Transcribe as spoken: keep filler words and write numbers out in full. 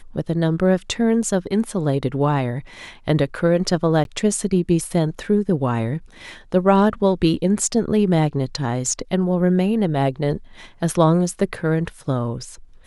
with a number of turns of insulated wire and a current of electricity be sent through the wire, the rod will be instantly magnetized and will remain a magnet as long as the current flows.